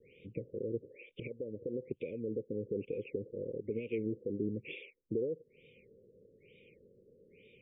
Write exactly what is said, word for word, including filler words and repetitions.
لحد ما خلصت التأمل ده كمان قلت أصلا دماغي بيخليني دلوقتي